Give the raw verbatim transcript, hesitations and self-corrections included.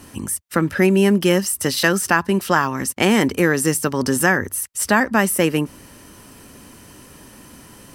From premium gifts to show-stopping flowers and irresistible desserts, start by saving